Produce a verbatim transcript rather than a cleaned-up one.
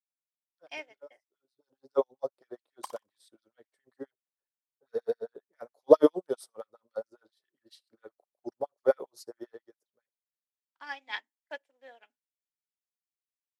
Yani Evet, biraz evet. özverili de olmak gerekiyor sanki sürdürmek çünkü, eee, yani kolay olmuyor sonradan benzer ilişkiler kurmak ve o seviyeye getirmek. Aynen, katılıyorum.